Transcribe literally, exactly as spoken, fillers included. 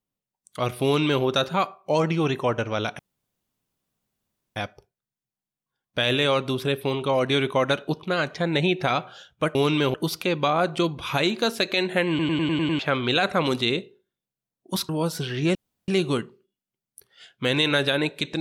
और फोन में होता था ऑडियो रिकॉर्डर वाला ऐप। पहले और दूसरे फोन का ऑडियो रिकॉर्डर उतना अच्छा नहीं था, बट फोन में उसके बाद जो भाई का सेकेंड हैंड मिला था मुझे, उस वॉज रियली गुड। मैंने ना जाने कितने